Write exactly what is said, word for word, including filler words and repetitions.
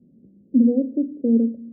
двадцать сорок